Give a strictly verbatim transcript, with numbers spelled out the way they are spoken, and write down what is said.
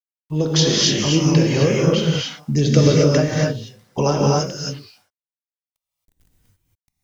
L'accés a l'interior des de l'habitatge plat.